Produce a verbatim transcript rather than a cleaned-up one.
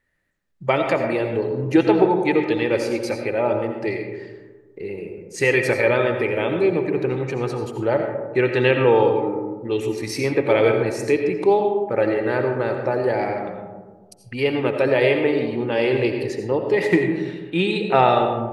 van cambiando. Yo tampoco quiero tener así exageradamente, eh, ser exageradamente grande, no quiero tener mucha masa muscular, quiero tener lo, lo suficiente para verme estético, para llenar una talla bien, una talla M y una L que se note. Y, ah,